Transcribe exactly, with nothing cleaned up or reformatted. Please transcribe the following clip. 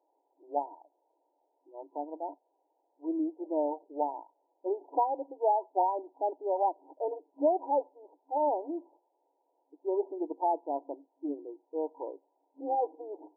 Why? You know what I'm talking about? We need to know why. And he's trying to figure out why, and he's trying to figure out why. And he still has these friends. If you're listening to the podcast, I'm doing those air quotes. He has these